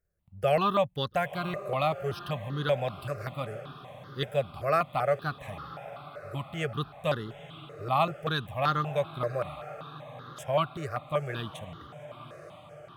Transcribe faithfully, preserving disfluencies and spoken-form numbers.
ଦଳର ପତାକାରେ କଳା ପୃଷ୍ଠଭୂମିର ମଧ୍ୟଭାଗରେ ଏକ ଧଳା ତାରକା ଥାଏ, ଗୋଟିଏ ବୃତ୍ତରେ ଲାଲ ପରେ ଧଳା ରଙ୍ଗ କ୍ରମରେ ଛଅଟି ହାତ ମିଳାଇଛନ୍ତି ।